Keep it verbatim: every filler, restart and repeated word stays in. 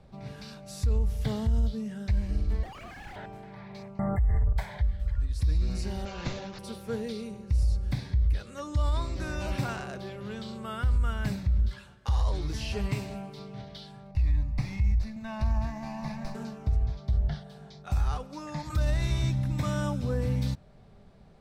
So far behind. These things I have to face can no longer hide here in my mind. All the shame can't be denied. I will make my way.